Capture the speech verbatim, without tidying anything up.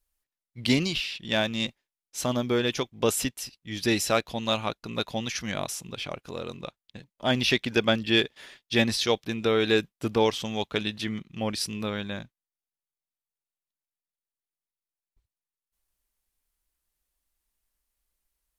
geniş. Yani sana böyle çok basit, yüzeysel konular hakkında konuşmuyor aslında şarkılarında. E, Aynı şekilde bence Janis Joplin de öyle, The Doors'un vokali, Jim Morrison da öyle.